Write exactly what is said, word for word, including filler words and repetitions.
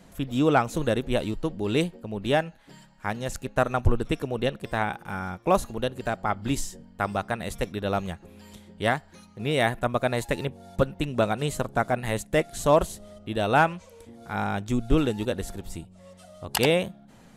video langsung dari pihak YouTube boleh, kemudian hanya sekitar enam puluh detik, kemudian kita uh, close, kemudian kita publish, tambahkan hashtag di dalamnya. Ya, ini ya, tambahkan hashtag ini penting banget nih, sertakan hashtag source di dalam uh, judul dan juga deskripsi. Oke,